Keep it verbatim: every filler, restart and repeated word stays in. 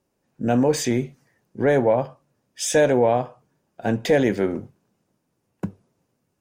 Namosi, Rewa, Serua and Telivu.